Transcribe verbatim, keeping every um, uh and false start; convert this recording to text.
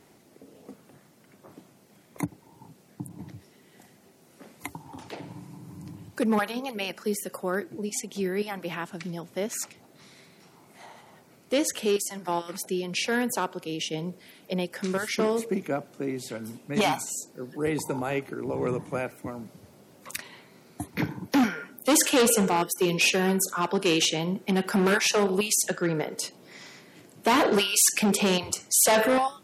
Good morning, and may it please the Court. Lisa Geary on behalf of Neil Fisk. This case involves the insurance obligation in a commercial... Speak up, please, and maybe yes. raise the mic or lower the platform. This case involves the insurance obligation in a commercial lease agreement. That lease contained several